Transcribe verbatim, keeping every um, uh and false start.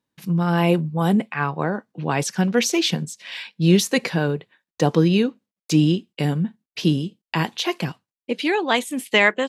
my one hour Wise Conversations. Use the code W D M P at checkout. If you're a licensed therapist